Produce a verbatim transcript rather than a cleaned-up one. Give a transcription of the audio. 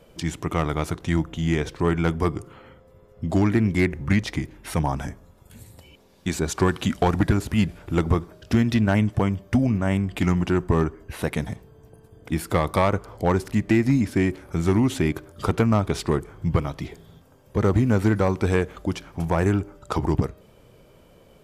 इस प्रकार लगा सकती हो कि ये एस्टेरॉयड लगभग गोल्डन गेट ब्रिज के समान है। इस एस्टेरॉयड की ऑर्बिटल स्पीड लगभग उनतीस पॉइंट दो नौ किलोमीटर पर सेकेंड है। इसका आकार और इसकी तेजी इसे जरूर से एक खतरनाक एस्टेरॉयड बनाती है। पर अभी नजर डालते हैं कुछ वायरल खबरों पर।